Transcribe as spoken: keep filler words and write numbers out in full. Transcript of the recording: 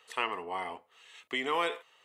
time in a while. But you know what?